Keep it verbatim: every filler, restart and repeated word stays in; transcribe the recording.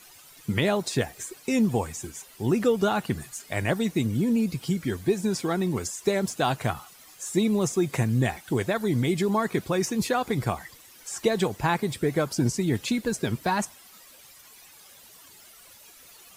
Mail checks, invoices, legal documents, and everything you need to keep your business running with Stamps dot com. Seamlessly connect with every major marketplace and shopping cart. Schedule package pickups and see your cheapest and fast